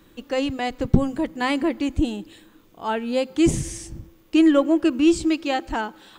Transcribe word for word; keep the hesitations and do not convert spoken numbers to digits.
कई महत्वपूर्ण घटनाएं घटी थीं और ये किस किन लोगों के बीच में किया था